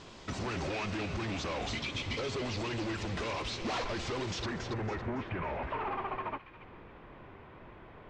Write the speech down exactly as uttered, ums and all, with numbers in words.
My friend Juan Dale Pringle's house. As I was running away from cops, I fell and scraped some of my foreskin off.